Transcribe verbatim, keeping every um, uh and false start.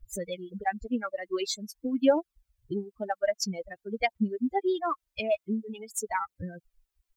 del Brand Torino Graduation Studio in collaborazione tra il Politecnico di Torino e l'Università eh,